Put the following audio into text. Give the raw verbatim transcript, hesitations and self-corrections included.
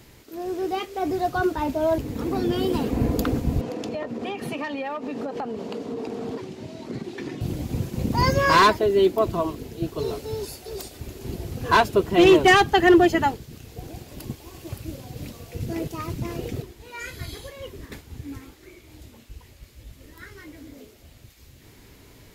যদি একটা দূরে কম পাই তো আমল নেই নাই দেখছি খালি অভিজ্ঞতা নেই হাঁস এই যে প্রথম ই করলাম হাঁস তো খাই এই দাও তো খান বসে দাও